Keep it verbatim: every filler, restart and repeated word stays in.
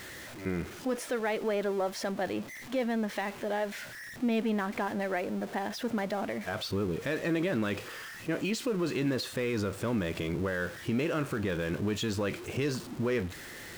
Mm. What's the right way to love somebody, given the fact that I've maybe not gotten it right in the past with my daughter? Absolutely. And, and again, like, you know, Eastwood was in this phase of filmmaking where he made Unforgiven, which is like his way of